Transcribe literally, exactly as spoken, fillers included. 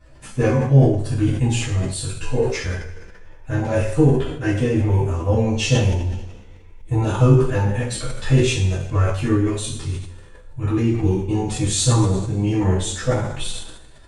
them all to be instruments of torture, and I thought they gave me a long chain, in the hope and expectation that my curiosity would lead me into some of the numerous traps